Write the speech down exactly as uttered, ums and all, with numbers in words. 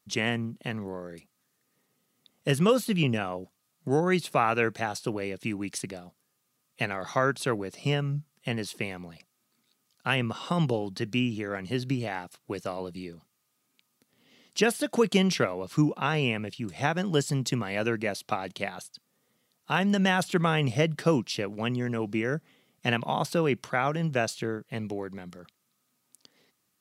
Jen and Rory. As most of you know, Rory's father passed away a few weeks ago, and our hearts are with him and his family. I am humbled to be here on his behalf with all of you. Just a quick intro of who I am if you haven't listened to my other guest podcast. I'm the mastermind head coach at One Year No Beer, and I'm also a proud investor and board member.